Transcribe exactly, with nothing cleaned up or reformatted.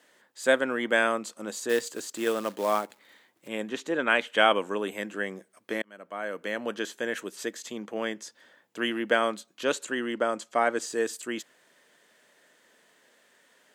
seven rebounds, an assist, a steal, and a block, and just did a nice job of really hindering Bam Adebayo. Bam would just finish with sixteen points, three rebounds, just three rebounds, five assists, three